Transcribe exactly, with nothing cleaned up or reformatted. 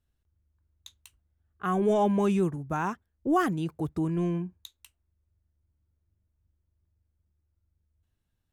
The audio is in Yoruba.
Àwọn ọmọ Yorùbá wà ní Cotonou.